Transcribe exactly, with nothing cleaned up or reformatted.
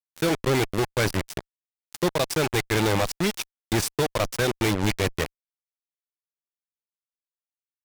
всем, кроме двух позиций. Стопроцентный коренной москвич и стопроцентный негодяй.